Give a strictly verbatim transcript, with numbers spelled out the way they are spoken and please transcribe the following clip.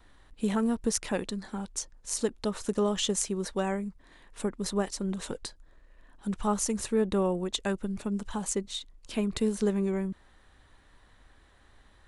He hung up his coat and hat, slipped off the galoshes he was wearing, for it was wet underfoot, and passing through a door which opened from the passage, came to his living room.